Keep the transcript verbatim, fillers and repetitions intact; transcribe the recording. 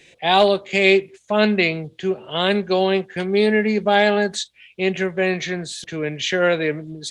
allocate funding to ongoing community violence interventions to ensure the